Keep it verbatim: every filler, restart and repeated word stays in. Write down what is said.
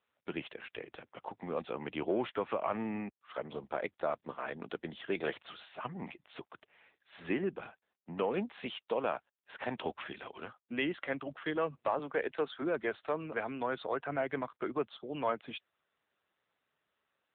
Bericht erstellt habe. Da gucken wir uns irgendwie die Rohstoffe an, schreiben so ein paar Eckdaten rein und da bin ich regelrecht zusammengezuckt. Silber, neunzig Dollar. Ist kein Druckfehler, oder? Nee, ist kein Druckfehler. War sogar etwas höher gestern. Wir haben ein neues All-Time-High gemacht bei über zweiundneunzig.